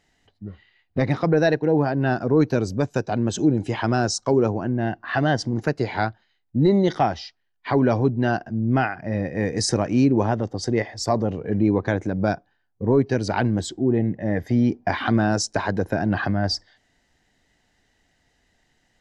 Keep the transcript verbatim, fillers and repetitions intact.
لكن قبل ذلك أنوه أن رويترز بثت عن مسؤول في حماس قوله أن حماس منفتحة للنقاش حول هدنة مع إسرائيل، وهذا تصريح صادر لوكالة الأنباء رويترز عن مسؤول في حماس تحدث أن حماس